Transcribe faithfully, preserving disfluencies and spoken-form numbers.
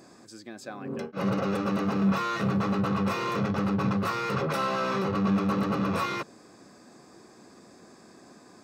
This is going to sound like that.